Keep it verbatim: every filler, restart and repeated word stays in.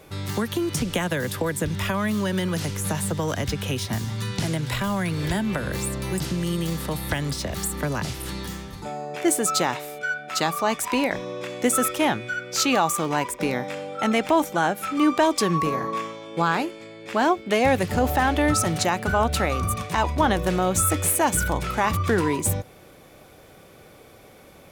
working together towards empowering women with accessible education and empowering members with meaningful friendships for life. This is Jeff. Jeff likes beer. This is Kim. She also likes beer. And they both love New Belgium beer. Why? Well, they are the co-founders and jack of all trades at one of the most successful craft breweries